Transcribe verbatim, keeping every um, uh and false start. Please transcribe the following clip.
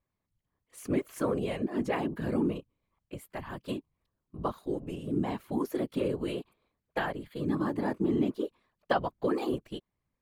اسمتھسونین عجائب گھروں میں اس طرح کے بخوبی محفوظ رکھے ہوئے تاریخی نوادرات ملنے کی توقع نہیں تھی۔